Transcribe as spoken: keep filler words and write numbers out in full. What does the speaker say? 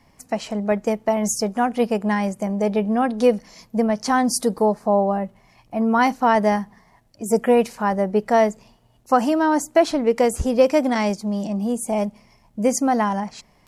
special, but their parents did not recognize them. They did not give them a chance to go forward. And my father is a great father, because for him I was special, because he recognized me and he said, this Malala,